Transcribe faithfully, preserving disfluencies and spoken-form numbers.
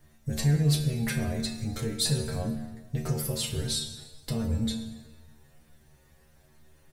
Materials being tried include silicon, nickel phosphorus, diamond,